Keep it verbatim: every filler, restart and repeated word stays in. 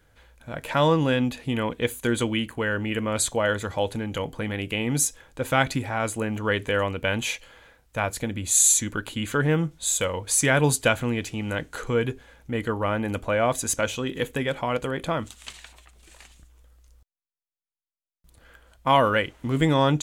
Uh, Callan Lind, you know, if there's a week where Miedema, Squires, or Haltonen don't play many games, the fact he has Lind right there on the bench, that's going to be super key for him. So Seattle's definitely a team that could make a run in the playoffs, especially if they get hot at the right time. All right, moving on